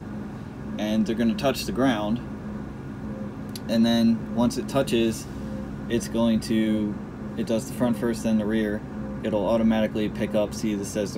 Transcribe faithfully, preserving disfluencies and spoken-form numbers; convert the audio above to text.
and they're going to touch the ground, and then once it touches, it's going to, it does the front first, then the rear. It'll automatically pick up, see this says